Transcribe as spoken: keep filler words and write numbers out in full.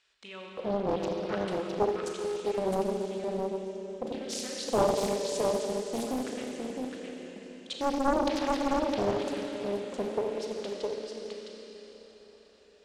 The old